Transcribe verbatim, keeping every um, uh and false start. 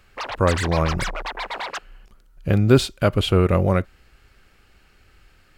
price alignment. In this episode, I want to